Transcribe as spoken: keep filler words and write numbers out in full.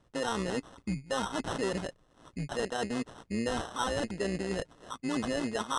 قیامت بہت خیر ہے، جگہ بھی نہایت گندی ہے، مجھے یہاں